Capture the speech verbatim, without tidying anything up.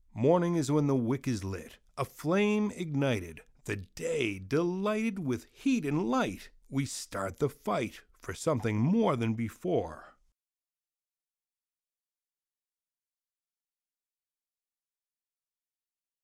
Morning is when the wick is lit, a flame ignited, the day delighted with heat and light. We start the fight for something more than before.